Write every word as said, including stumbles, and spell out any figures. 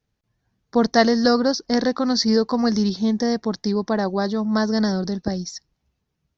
Por tales logros es reconocido como el dirigente deportivo paraguayo más ganador del país.